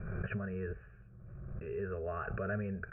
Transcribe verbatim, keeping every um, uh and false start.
how much money is is a lot. But I mean,